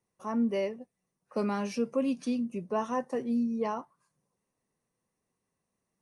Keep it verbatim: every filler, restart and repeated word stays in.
Ramdev comme un jeu politique du Bharatiya